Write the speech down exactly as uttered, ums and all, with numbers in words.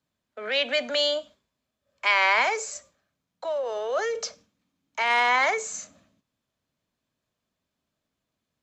Read with me. As cold as